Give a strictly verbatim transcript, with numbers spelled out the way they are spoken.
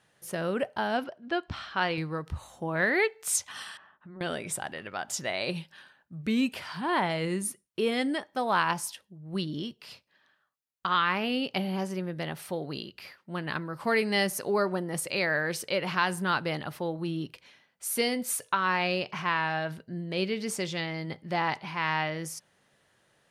episode of the Potty Report. I'm really excited about today because in the last week, I, and it hasn't even been a full week when I'm recording this or when this airs, it has not been a full week since I have made a decision that has